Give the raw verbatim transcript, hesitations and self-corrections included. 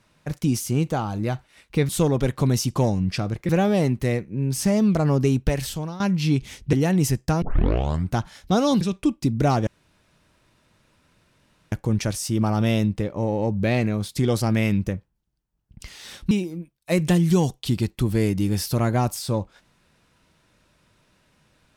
artisti in Italia che solo per come si concia, perché veramente mh, sembrano dei personaggi degli anni settanta, ma non sono tutti bravi a conciarsi malamente o, o bene o stilosamente. È dagli occhi che tu vedi che sto ragazzo